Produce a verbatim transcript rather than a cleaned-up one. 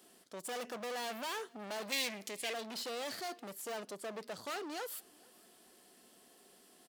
אתה רוצה לקבל אהבה? מדהים. אתה רוצה להרגיש שייכת? מצוין. אתה רוצה ביטחון? יופי.